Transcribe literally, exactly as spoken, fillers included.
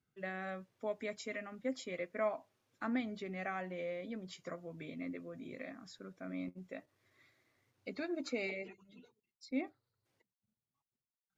il- può piacere o non piacere, però a me in generale io mi ci trovo bene, devo dire, assolutamente. E tu invece, sì?